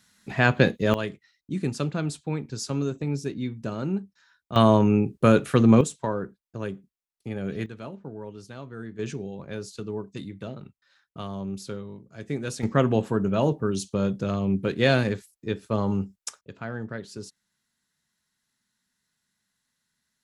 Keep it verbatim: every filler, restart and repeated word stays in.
happen. Yeah, like you can sometimes point to some of the things that you've done, um, but for the most part, like you know, a developer world is now very visual as to the work that you've done. Um, so I think that's incredible for developers. But um, but yeah, if if um, if hiring practices